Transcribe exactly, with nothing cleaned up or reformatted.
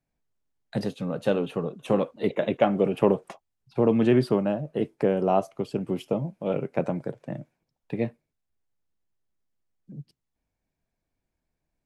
अच्छा चलो चलो छोड़ो छोड़ो, एक एक काम करो, छोड़ो छोड़ो, मुझे भी सोना है। एक लास्ट क्वेश्चन पूछता हूँ और खत्म करते हैं। ठीक है।